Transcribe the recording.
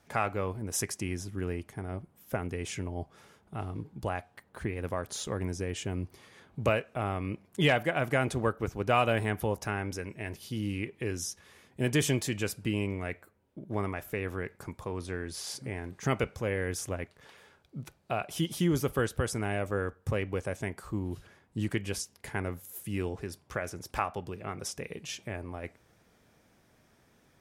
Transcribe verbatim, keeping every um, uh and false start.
Chicago in the sixties, really kind of foundational um, Black creative arts organization. But um, yeah, I've got, I've gotten to work with Wadada a handful of times, and, and he is, in addition to just being like one of my favorite composers and trumpet players, like uh, he he was the first person I ever played with, I think, who you could just kind of feel his presence palpably on the stage, and like